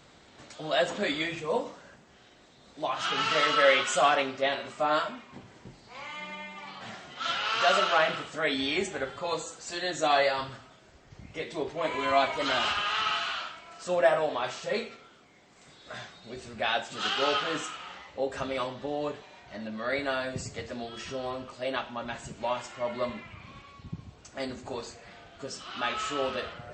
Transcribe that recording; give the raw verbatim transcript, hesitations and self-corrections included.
Well, as per usual, life's been very, very exciting down at the farm. It doesn't rain for three years, but of course, as soon as I um, get to a point where I can uh, sort out all my sheep, with regards to the Dorpers, all coming on board, and the Merinos, get them all shorn, clean up my massive lice problem, and of course, just make sure that